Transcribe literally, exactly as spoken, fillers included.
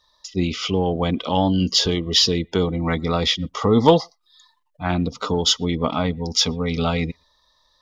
the floor went on to receive building regulation approval, and of course we were able to relay